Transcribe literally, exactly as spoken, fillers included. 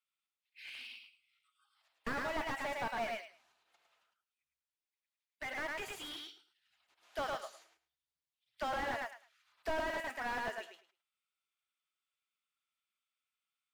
Amo La Casa de Papel. ¿Verdad que sí? Todos. Todas las, todas las temporadas las vi.